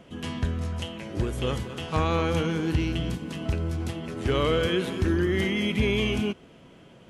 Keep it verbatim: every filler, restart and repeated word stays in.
With a hearty, joyous greeting.